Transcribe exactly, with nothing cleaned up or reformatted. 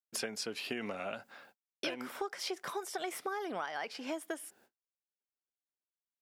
sense of humour. Yeah, and well, because she's constantly smiling, right? Like she has this